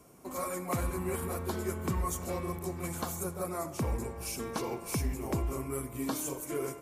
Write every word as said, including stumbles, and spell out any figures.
Qarang mayli mehnatimga pulmas qonun to'plang xasta tanam. Joli qushim jol qushingni odamlarga insof kerak.